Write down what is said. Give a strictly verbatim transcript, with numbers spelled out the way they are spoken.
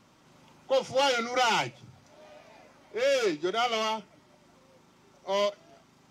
Ko fo ayo nuraj. Eh, jodalo o